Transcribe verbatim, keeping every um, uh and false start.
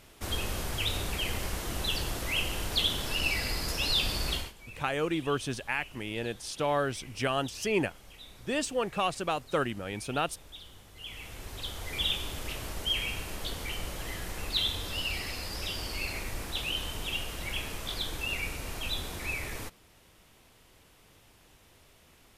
Coyote versus Acme, and it stars John Cena. This one costs about thirty million dollars, so not.